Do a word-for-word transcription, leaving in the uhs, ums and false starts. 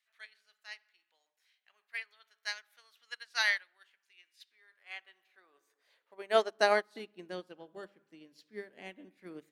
praises of thy people. And we pray, Lord, that thou would fill us with a desire to worship thee in spirit and in truth. For we know that thou art seeking those that will worship thee in spirit and in truth.